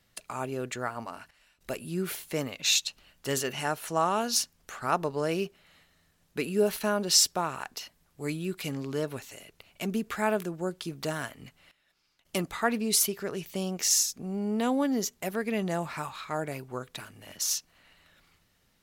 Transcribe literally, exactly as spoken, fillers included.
audio drama, but you finished. Does it have flaws? Probably. But you have found a spot where you can live with it and be proud of the work you've done. And part of you secretly thinks, no one is ever going to know how hard I worked on this.